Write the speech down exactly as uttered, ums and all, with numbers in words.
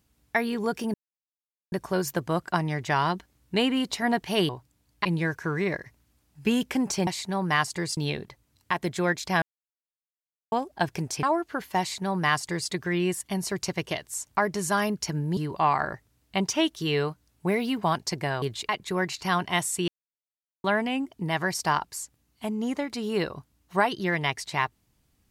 Are you looking to close the book on your job? Maybe turn a page in your career? Be Continual Master's Nude at the Georgetown School of Continuing. Our professional master's degrees and certificates are designed to meet you are and take you where you want to go. At Georgetown S C, learning never stops, and neither do you. Write your next chapter.